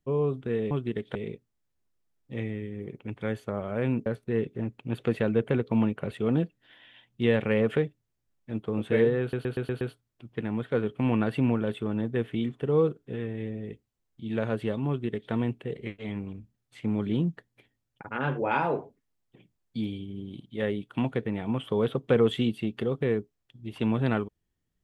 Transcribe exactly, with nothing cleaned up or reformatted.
de directo, eh, mientras estaba en, este, en en especial de telecomunicaciones y R F. Ok. Entonces, es- es- es- es- tenemos que hacer como unas simulaciones de filtros, eh, y las hacíamos directamente en Simulink. Ah, wow. Y, y ahí como que teníamos todo eso, pero sí, sí, creo que hicimos en algo.